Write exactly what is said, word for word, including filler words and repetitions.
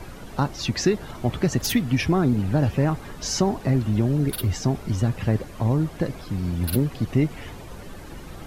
à succès. En tout cas, cette suite du chemin, il va la faire sans Elle de Jong et sans Isaac Red Holt qui vont quitter